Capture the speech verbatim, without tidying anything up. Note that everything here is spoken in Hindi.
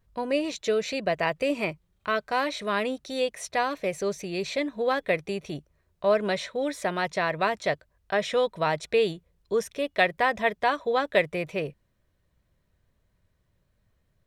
उमेश जोशी बताते हैं, आकाशवाणी की एक स्टाफ़ एसोसिएशन हुआ करती थी, और मशहूर समाचार वाचक, अशोक वाजपेई, उसके कर्ता धर्ता हुआ करते थे.